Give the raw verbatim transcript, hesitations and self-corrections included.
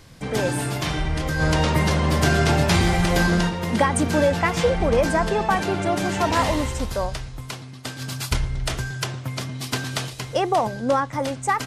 গাজীপুরের কাশিমপুরে জাতীয় পার্টির যৌথ সভা অনুষ্ঠিত এবং নোয়াখালীর